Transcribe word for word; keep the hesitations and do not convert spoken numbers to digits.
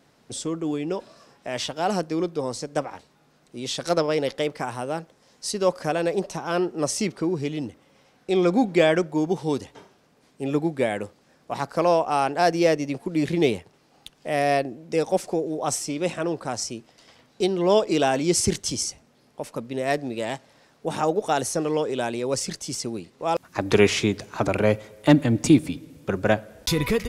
soo dhaweyno shaqaalaha dawladda hoose dabcan iyo shaqadaba inay qayb ka ahaadaan sidoo kalena inta aan nasiibka u helin in lagu gaadho goobahooda in lagu gaadho waxa kale oo aan aad iyo aad idinku dhiirinaya een de qofku uu asiibay xanuunkaasi in loo ilaaliyo sirtiisa qofka bini aadmiga ah waxa ugu qaalisan loo ilaaliyo waa sirtiisa weey Cabdirashiid Cadare M M T V Berbera shirkad